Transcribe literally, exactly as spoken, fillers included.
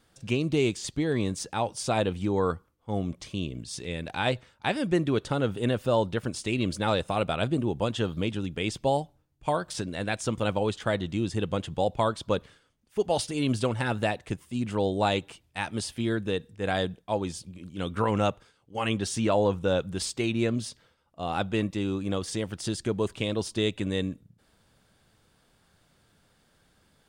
game day experience outside of your home teams. And I, I haven't been to a ton of N F L different stadiums now that I thought about it. I've been to a bunch of Major League Baseball parks, and, and that's something I've always tried to do is hit a bunch of ballparks, but football stadiums don't have that cathedral-like atmosphere that that I'd always, you know, grown up wanting to see all of the the stadiums. Uh, I've been to, you know, San Francisco, both Candlestick, and then